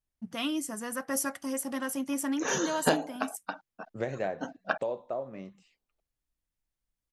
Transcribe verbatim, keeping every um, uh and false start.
Entende? Às vezes a pessoa que está recebendo a sentença nem entendeu a sentença. Verdade, totalmente.